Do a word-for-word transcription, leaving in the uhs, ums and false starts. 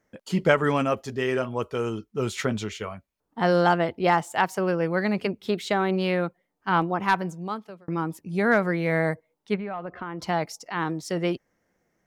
keep everyone up to date on what those, those trends are showing. I love it. Yes, absolutely. We're going to keep showing you um, what happens month over month, year over year, give you all the context um, so that